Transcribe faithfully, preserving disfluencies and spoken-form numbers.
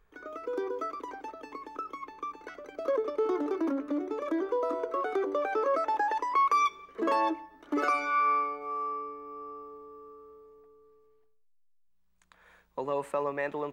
Hello, fellow mandolin